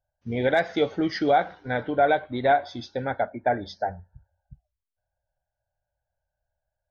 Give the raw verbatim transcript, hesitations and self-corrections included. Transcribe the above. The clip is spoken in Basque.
Migrazio fluxuak naturalak dira sistema kapitalistan.